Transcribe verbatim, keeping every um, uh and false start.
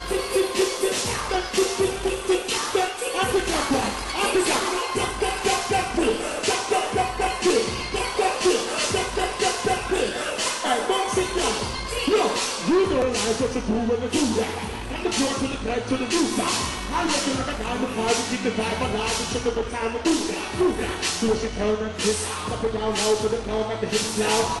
What you do when you do that? From the floor to the bed to the rooftop. I look like a nine to five to keep the vibe alive and show me what time to do that. Do that. Do what you turn and twist. Up and down low to the floor, got the hips loud.